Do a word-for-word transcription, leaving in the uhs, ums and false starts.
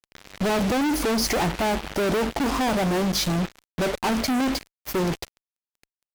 They are then forced to attack the Rokuha Ramanji, but ultimate fate.